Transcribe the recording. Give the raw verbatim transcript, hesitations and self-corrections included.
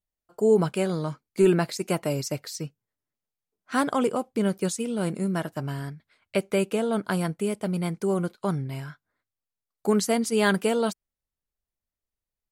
Kuuma kello kylmäksi käteiseksi. Hän oli oppinut jo silloin ymmärtämään, ettei kellon ajan tietäminen tuonut onnea, kun sen sijaan kellosta